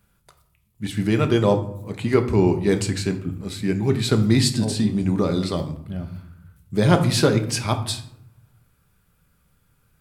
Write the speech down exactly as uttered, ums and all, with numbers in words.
Hvis vi vender den om og kigger på Jans eksempel og siger, nu har de så mistet ti minutter alle sammen. Ja. Hvad har vi så ikke tabt?